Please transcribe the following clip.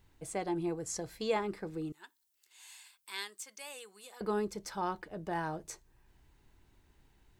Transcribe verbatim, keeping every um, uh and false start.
I said I'm here with Sophia and Karina, and today we are going to talk about